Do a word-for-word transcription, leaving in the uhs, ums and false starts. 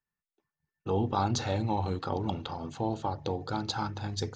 老闆請我去九龍塘科發道間餐廳食飯